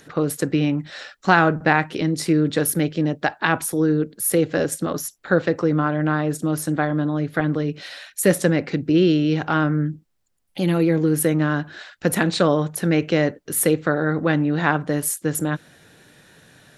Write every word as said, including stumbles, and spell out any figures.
opposed to being plowed back into just making it the absolute safest, most perfectly modernized, most environmentally friendly system it could be. Um, you know, you're losing a potential to make it safer when you have this, this math.